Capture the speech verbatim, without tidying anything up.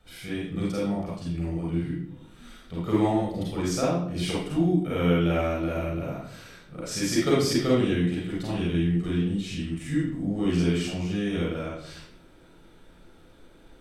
fait notamment partie du nombre de vues. Donc comment contrôler ça? Et surtout, euh, la, la, la, c'est, c'est, comme, c'est comme il y a eu quelques temps, il y avait eu une polémique chez YouTube où ils avaient changé la,